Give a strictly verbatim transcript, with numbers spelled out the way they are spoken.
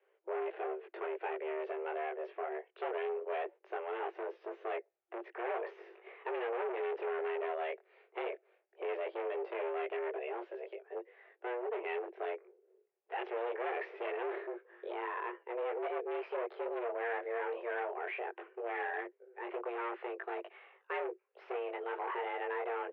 wife of twenty-five years and mother of his four children with someone else. And it's just like, it's gross. I mean, on one hand, it's a reminder, like, hey, he's a human too, like everybody else is a human. But on the other hand, it's like, that's really gross, you know? Yeah, I mean, it, it makes you acutely aware of your own hero worship, where I think we all think, like, I'm sane and level-headed, and I don't